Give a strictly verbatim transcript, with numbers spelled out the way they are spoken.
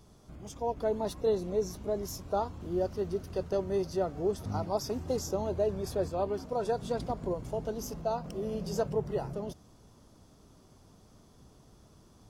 Vamos colocar aí mais três meses para licitar e acredito que até o mês de agosto a nossa intenção é dar início às obras. O projeto já está pronto, falta licitar e desapropriar. Então,